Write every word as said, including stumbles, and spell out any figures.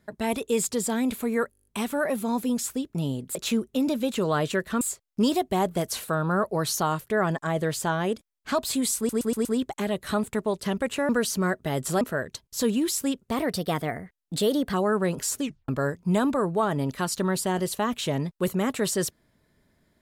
Our bed is designed for your ever-evolving sleep needs to individualize your comfort. Need a bed that's firmer or softer on either side? Helps you sleep, sleep, sleep at a comfortable temperature. Number smart beds like comfort, so you sleep better together. J D Power ranks Sleep Number number one in customer satisfaction with mattresses